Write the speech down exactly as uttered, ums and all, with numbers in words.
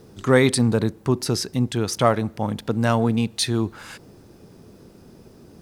Great in that it puts us into a starting point, but now we need to